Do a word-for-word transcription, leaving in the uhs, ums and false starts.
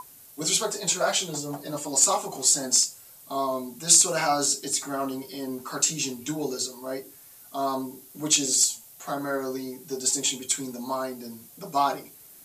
With respect to interactionism in a philosophical sense, um, this sort of has its grounding in Cartesian dualism, right? Um, which is primarily the distinction between the mind and the body.